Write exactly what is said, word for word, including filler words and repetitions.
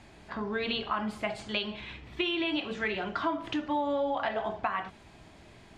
a really unsettling feeling. It was really uncomfortable, a lot of bad